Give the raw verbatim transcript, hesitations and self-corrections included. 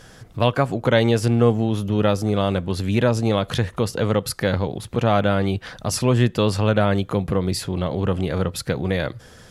Válka v Ukrajině znovu zdůraznila nebo zvýraznila křehkost evropského uspořádání a složitost hledání kompromisů na úrovni Evropské unie.